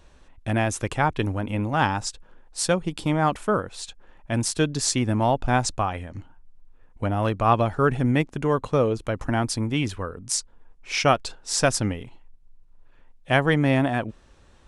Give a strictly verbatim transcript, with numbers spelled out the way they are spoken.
And as the captain went in last, so he came out first, and stood to see them all pass by him. When Ali Baba heard him make the door close by pronouncing these words, "Shut, Sesame," every man at